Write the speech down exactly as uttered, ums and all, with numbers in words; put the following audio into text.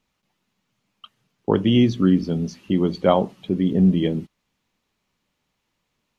For these reasons he was dealt to the Indians.